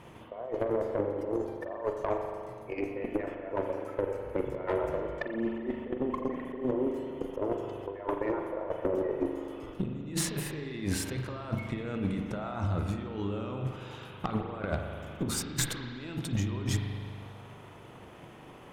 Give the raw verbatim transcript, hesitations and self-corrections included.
No início você fez teclado, piano, guitarra, violão. Agora, o seu instrumento de hoje